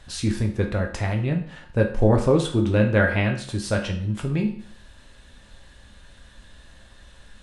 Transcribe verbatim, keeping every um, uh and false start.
So you think that D'Artagnan, that Porthos would lend their hands to such an infamy?